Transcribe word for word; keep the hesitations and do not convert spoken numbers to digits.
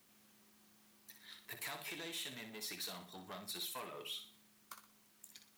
The calculation in this example runs as follows.